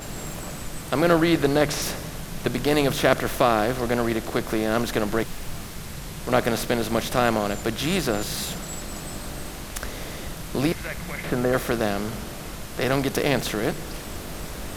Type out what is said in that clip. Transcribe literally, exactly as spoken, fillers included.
I'm going to read the next, the beginning of chapter five. We're going to read it quickly, and I'm just going to break. We're not going to spend as much time on it. But Jesus leaves that question there for them. They don't get to answer it.